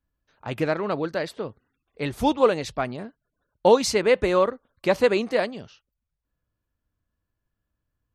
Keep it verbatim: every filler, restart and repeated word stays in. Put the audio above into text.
Hay que darle una vuelta a esto. El fútbol en España hoy se ve peor que hace veinte años.